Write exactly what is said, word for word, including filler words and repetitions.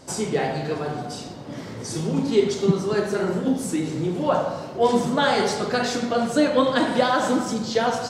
себя не говорить. Звуки, что называется, рвутся из него. Он знает, что как шимпанзе он обязан сейчас